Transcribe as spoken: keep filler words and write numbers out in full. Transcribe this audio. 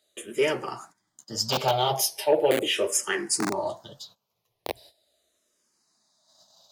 Werbach des Dekanats Tauber-Bischofsheim zugeordnet.